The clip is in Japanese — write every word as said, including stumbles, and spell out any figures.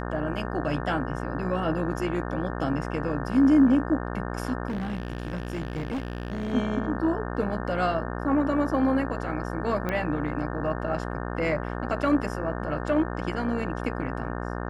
たら猫がいたんですよ。で、わあ動物いるって思ったんですけど、全然猫って臭くないって気がついて、え本当って思ったら、たまたまその猫ちゃんがすごいフレンドリーな子だったらしくって、なんかちょんって座ったらちょんって膝の上に来てくれたんです。